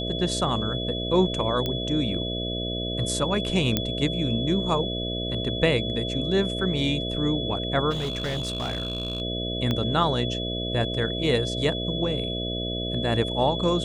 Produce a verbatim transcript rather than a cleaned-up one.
the dishonor that Otar would do you. And so I came to give you new hope and to beg that you live for me through whatever may transpire, in the knowledge that there is yet a way, and that if all goes